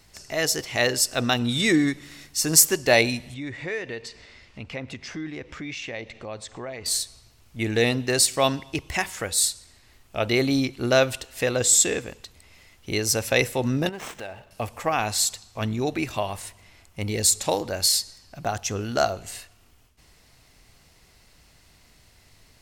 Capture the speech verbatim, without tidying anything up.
as it has among you since the day you heard it and came to truly appreciate God's grace. You learned this from Epaphras, our dearly loved fellow servant. He is a faithful minister of Christ on your behalf, and he has told us about your love.